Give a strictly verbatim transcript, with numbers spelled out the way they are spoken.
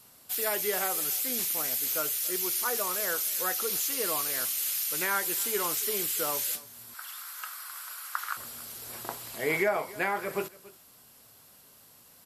The idea of having a steam plant because it was tight on air or I couldn't see it on air. But now I can see it on steam, so there you go. Now I can put